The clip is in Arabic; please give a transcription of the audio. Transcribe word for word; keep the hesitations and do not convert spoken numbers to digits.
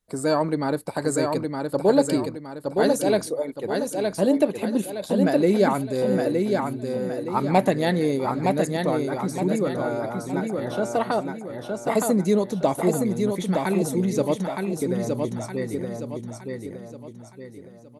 ازاي عمري ما عرفت حاجه زي كده؟ طب بقول لك ايه، طب عايز اسالك سؤال كده، عايز اسالك هل انت بتحب الفراخ المقليه عند المقليه عند عامه يعني عامه يعني الاكل السوري ولا الاكل السوري ولا؟ عشان الصراحه بحس ان دي نقطه ضعفهم، بحس ان دي نقطه محل سوري ظبطها كده، بالنسبه لي بالنسبه لي